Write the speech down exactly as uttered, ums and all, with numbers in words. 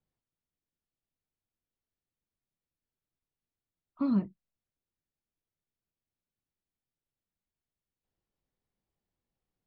はい。